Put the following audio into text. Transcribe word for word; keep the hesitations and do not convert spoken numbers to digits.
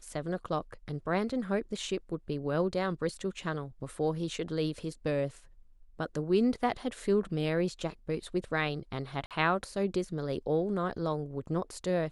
seven o'clock, and Brandon hoped the ship would be well down Bristol Channel before he should leave his berth. But the wind that had filled Mary's jackboots with rain and had howled so dismally all night long would not stir